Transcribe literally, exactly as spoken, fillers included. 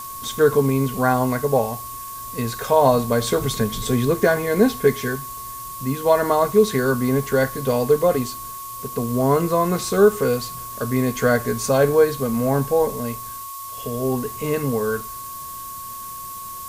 spherical means round like a ball, is caused by surface tension. So you look down here in this picture, these water molecules here are being attracted to all their buddies, but the ones on the surface are being attracted sideways, but more importantly, pulled inward